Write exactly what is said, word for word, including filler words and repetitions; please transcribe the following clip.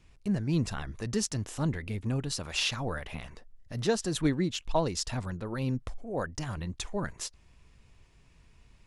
In the meantime, the distant thunder gave notice of a shower at hand, and just as we reached Polly's tavern, the rain poured down in torrents.